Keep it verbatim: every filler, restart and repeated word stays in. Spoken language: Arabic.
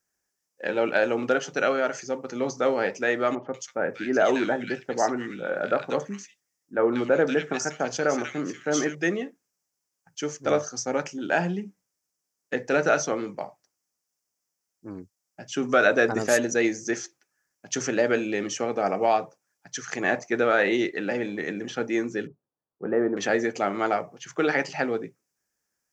لو لو مدرب شاطر قوي يعرف يظبط اللغز ده، وهتلاقي بقى ماتشات تقيله قوي والاهلي بيكسب وعامل اداء خرافي. لو المدرب لسه ما خدش على الشارع وما فاهم فاهم ايه الدنيا، هتشوف ثلاث خسارات للاهلي، الثلاثه اسوأ من بعض. امم هتشوف بقى الاداء الدفاعي اللي زي الزفت، هتشوف اللعيبه اللي مش واخده على بعض، هتشوف خناقات كده بقى ايه، اللعيب اللي, اللي مش راضي ينزل واللاعب اللي مش عايز يطلع من الملعب، وتشوف كل الحاجات الحلوه دي.